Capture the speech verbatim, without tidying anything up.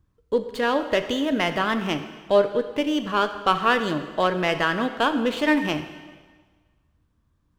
उपजाऊ तटीय मैदान हैं और उत्तरी भाग पहाड़ियों और मैदानों का मिश्रण है।